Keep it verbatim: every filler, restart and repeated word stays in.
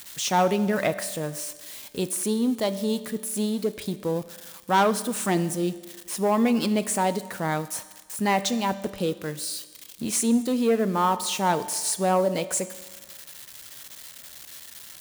shouting their extras. It seemed that he could see the people, roused to frenzy, swarming in excited crowds, snatching at the papers. He seemed to hear the mob's shouts swell in ex-